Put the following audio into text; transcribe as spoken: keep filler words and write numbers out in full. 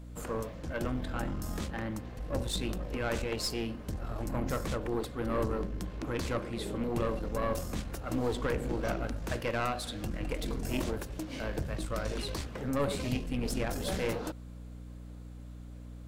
for a long time, and obviously the I J C, Hong Kong Jockey Club, always bring over great jockeys from all over the world. I'm always grateful that I, I get asked and, and get to compete with uh, the best riders. The most unique thing is the atmosphere.